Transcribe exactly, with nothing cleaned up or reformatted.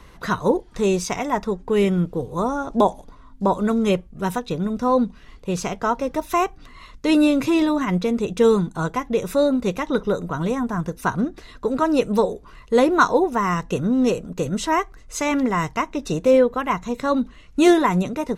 khẩu thì sẽ là thuộc quyền của Bộ, Bộ Nông nghiệp và Phát triển Nông thôn thì sẽ có cái cấp phép. Tuy nhiên khi lưu hành trên thị trường ở các địa phương thì các lực lượng quản lý an toàn thực phẩm cũng có nhiệm vụ lấy mẫu và kiểm nghiệm, kiểm soát xem là các cái chỉ tiêu có đạt hay không, như là những cái thực